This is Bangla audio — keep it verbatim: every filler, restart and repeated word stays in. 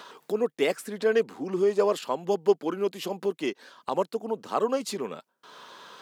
কোনো ট্যাক্স রিটার্নে ভুল হয়ে যাওয়ার সম্ভাব্য পরিণতি সম্পর্কে আমার তো কোনো ধারণাই ছিল না।